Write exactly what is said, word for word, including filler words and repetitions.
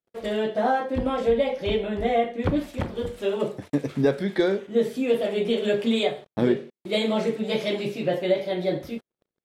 Tout mange les crèmes, n'est plus que le sucre. Il n'y a plus que... Le sucre, ça veut dire le clair. Ah oui. Il a mangé plus les crèmes du sucre parce que les crèmes viennent dessus.